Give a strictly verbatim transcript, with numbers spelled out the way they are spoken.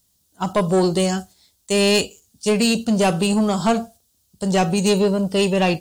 ਆਪਾਂ ਬੋਲਦੇ ਹਾਂ। ਤੇ ਜਿਹੜੀ ਪੰਜਾਬੀ ਹੁਣ ਹਰ ਪੰਜਾਬੀ ਦੇ ਵੀ ਕਈ ਵੈਰਾਈਟੀ